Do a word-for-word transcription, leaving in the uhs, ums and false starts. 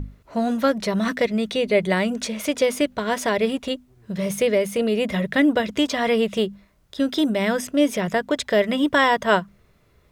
Homework जमा करने की डेडलाइन जैसे जैसे पास आ रही थी, वैसे वैसे मेरी धड़कन बढ़ती जा रही थी, क्योंकि मैं उसमें ज़्यादा कुछ कर नहीं पाया था।